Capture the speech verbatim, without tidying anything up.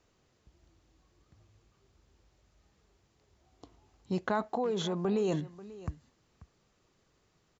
и какой же блин